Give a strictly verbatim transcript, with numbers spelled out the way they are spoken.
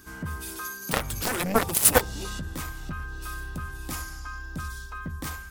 Motherfucker.